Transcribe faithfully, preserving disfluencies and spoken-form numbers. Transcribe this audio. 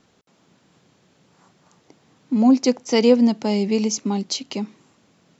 мультик царевны появились мальчики